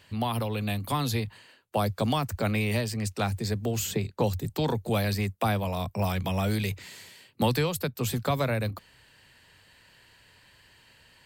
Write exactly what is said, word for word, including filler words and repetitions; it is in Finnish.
mahdollinen kansipaikka-matka, niin Helsingistä lähti se bussi kohti Turkua ja siitä päivälaimalla yli. Me oltiin ostettu sitten kavereiden